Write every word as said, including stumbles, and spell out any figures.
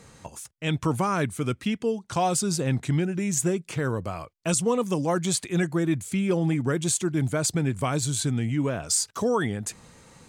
and provide for the people, causes, and communities they care about. As one of the largest integrated fee-only registered investment advisors in the U S, Corient